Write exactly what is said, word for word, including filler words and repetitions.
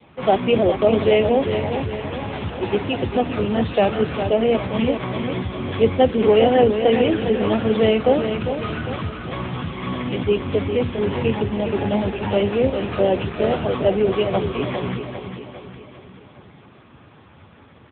काफी हल्का हो जाएगा। देखिए कितना फूलना स्टार्ट हो चुका है अपने, जितना भिगोया है उसका ये दुगना हो जाएगा। ये देख सकते हैं फूल के कितना दुगना हो चुका है, ये हल्का आ चुका है, हल्का भी हो गया काफी।